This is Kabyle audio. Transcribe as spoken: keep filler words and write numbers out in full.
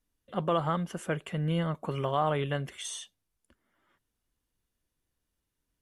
Abṛaham taferka-nni akked lɣar yellan deg-s.